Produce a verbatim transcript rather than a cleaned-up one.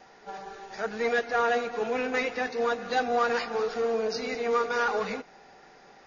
حرمت عليكم الميتة والدم ولحم الخنزير وما أهل